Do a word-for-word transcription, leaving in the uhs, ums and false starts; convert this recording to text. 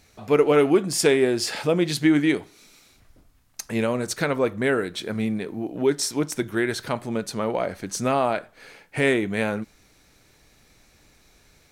But what I wouldn't say is, let me just be with you. You know, and it's kind of like marriage. I mean, what's what's the greatest compliment to my wife? It's not, hey, man,